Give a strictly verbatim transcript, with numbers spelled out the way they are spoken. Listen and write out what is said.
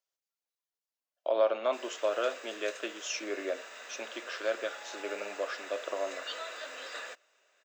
Аларыннан дуслары, милләте йөз чөергән, чөнки кешеләр бәхетсезлегенең башында торганнар.